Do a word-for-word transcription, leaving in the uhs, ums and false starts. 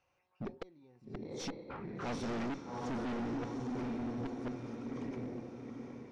The alien's ship has released to be